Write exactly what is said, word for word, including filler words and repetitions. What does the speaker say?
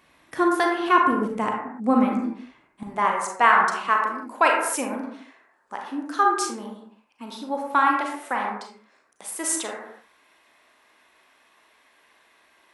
comes unhappy with that woman, and that is bound to happen quite soon, let him come to me, and he will find a friend, a sister,